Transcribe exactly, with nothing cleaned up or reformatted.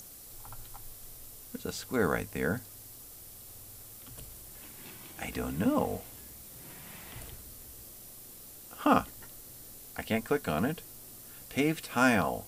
There's a square right there. I don't know. Huh. I can't click on it. Paved tile.